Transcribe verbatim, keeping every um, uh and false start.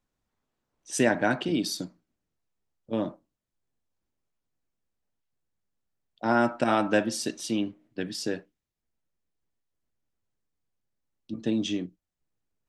C H, que é isso? Ah, Ah, tá, deve ser, sim, deve ser. Entendi.